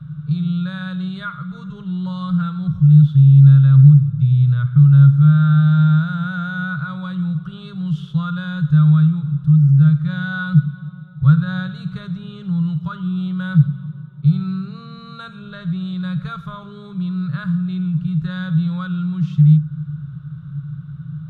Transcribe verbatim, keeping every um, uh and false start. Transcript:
إلا ليعبدوا الله مخلصين له الدين حنفاء ويقيموا الصلاة ويؤتوا الزكاة وذلك دين القيمة إن الذين كفروا من أهل الكتاب والمشركين